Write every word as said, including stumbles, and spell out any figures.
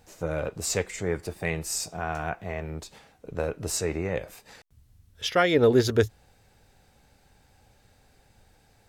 the, the Secretary of Defence uh, and the, the C D F. Australian Elizabeth